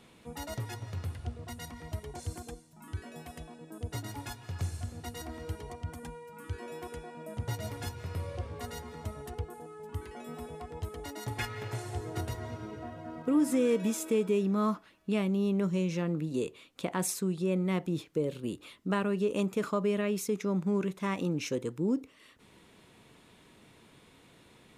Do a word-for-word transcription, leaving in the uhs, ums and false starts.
روز بیست دی ماه یعنی نه ژانویه که از سوی نبیه بری برای انتخاب رئیس جمهور تعیین شده بود،